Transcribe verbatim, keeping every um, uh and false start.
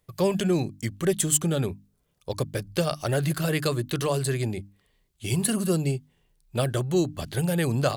ఎకౌంటును ఇప్పుడే చూసుకున్నాను, ఒక పెద్ద అనధికారిక విత్డ్రాయల్ జరిగింది. ఏం జరుగుతోంది? నా డబ్బు భద్రంగానే ఉందా?